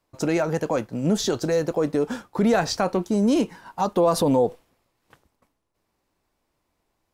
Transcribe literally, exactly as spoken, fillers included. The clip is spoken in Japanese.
連れ上げてこいって、主を連れてこいっていうクリアした時に、あとはその